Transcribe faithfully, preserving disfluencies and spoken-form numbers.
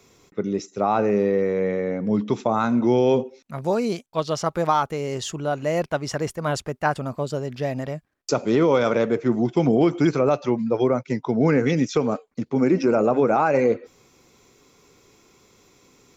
per le strade molto fango. Ma voi cosa sapevate sull'allerta? Vi sareste mai aspettati una cosa del genere? Sapevo e avrebbe piovuto molto. Io tra l'altro lavoro anche in comune, quindi insomma il pomeriggio era a lavorare.